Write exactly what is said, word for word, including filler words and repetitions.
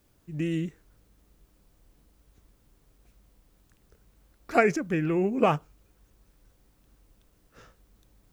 ดีใครจะไปรู้ล่ะ